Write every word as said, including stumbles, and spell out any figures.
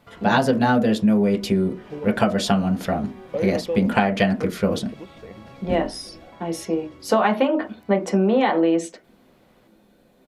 But as of now, there's no way to recover someone from, I guess, being cryogenically frozen. Yes, I see. So I think, like to me at least,